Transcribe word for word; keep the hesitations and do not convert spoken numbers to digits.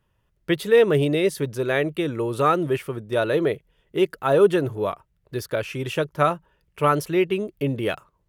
पिछले महीने स्विट्ज़रलैंड के लोज़ान विश्वविद्यालय में, एक आयोजन हुआ, जिसका शीर्षक था, ट्रांसलेटिंग इंडिया.